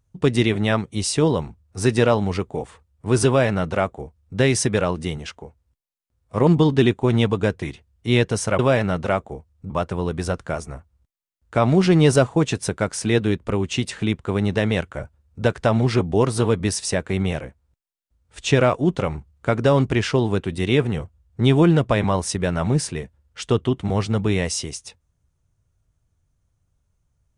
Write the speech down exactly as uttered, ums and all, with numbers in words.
по деревням и селам, задирал мужиков, вызывая на драку, да и собирал денежку. Ром был далеко не богатырь, и это срывая на драку, батывало безотказно. Кому же не захочется как следует проучить хлипкого недомерка, да к тому же борзого без всякой меры. Вчера утром, когда он пришел в эту деревню, невольно поймал себя на мысли, что тут можно бы и осесть.